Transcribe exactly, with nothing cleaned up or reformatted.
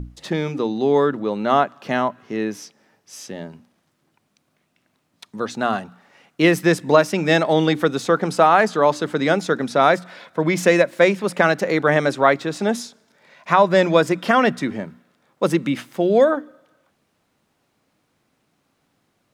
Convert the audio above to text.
tomb, the Lord will not count his sin. Verse nine. Is this blessing then only for the circumcised or also for the uncircumcised? For we say that faith was counted to Abraham as righteousness. How then was it counted to him? Was it before